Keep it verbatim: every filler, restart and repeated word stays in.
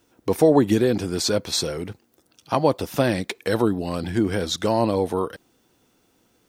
Before we get into this episode, I want to thank everyone who has gone over